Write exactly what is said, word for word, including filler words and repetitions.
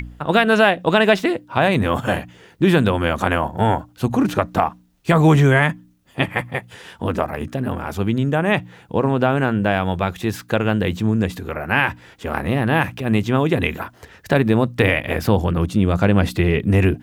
お金なさい、お金貸して。早いねおい。どうしたんだおめえは金を。うん、そっくり使った。ひゃくごじゅうえん驚いたねお前、遊び人だね。俺もダメなんだよ、もう博打すっからかんだ一文な人からな。しょうがねえやな、今日は寝ちまおうじゃねえか。二人でもって、えー、双方のうちに別れまして寝る。